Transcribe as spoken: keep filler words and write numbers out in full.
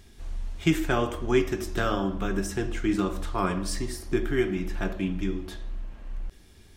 He felt weighted down by the centuries of time since the pyramid had been built.